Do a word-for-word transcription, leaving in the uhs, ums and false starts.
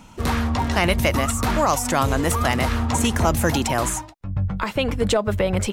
Planet Fitness. We're all strong on this planet. See Club for details. I think the job of being a